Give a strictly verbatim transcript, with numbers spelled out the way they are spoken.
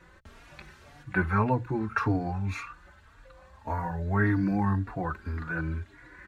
Developer tools are way more important than